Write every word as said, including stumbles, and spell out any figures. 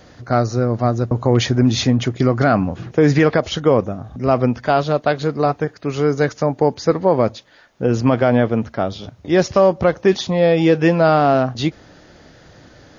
Pokazy o wadze około siedemdziesiąt kilogramów. To jest wielka przygoda dla wędkarzy, a także dla tych, którzy zechcą poobserwować zmagania wędkarzy. Jest to praktycznie jedyna dzika